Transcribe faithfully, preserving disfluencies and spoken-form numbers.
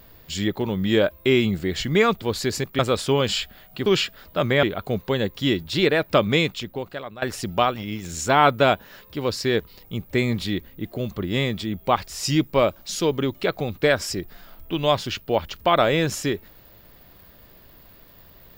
de economia e investimento. Você sempre tem as ações que também acompanha aqui diretamente com aquela análise balizada que você entende e compreende e participa sobre o que acontece do nosso esporte paraense.